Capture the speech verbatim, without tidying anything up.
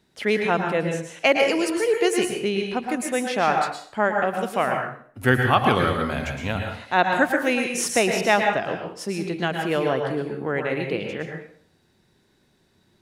three, three pumpkins, pumpkins. And, and it was pretty busy, the pumpkin slingshot part of the farm. Very popular, I would imagine, yeah. Uh, perfectly spaced out, though, so you did not feel like you were in any danger.